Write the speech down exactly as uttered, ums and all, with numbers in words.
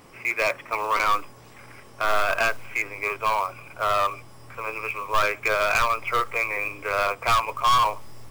see that to come around uh, as the season goes on. Um, some individuals like uh, Alan Turpin and uh, Kyle McConnell